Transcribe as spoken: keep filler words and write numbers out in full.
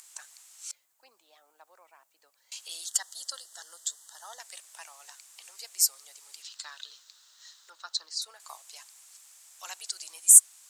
diretta. Quindi è un lavoro rapido e i capitoli vanno giù parola per parola e non vi ha bisogno di modificarli. Non faccio nessuna copia. Ho l'abitudine di